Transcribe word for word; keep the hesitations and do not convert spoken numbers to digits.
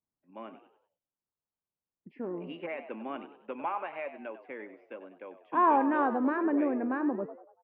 money. True. He had the money. The mama had to know Terry was selling dope too. Oh no, the mama knew, and the mama was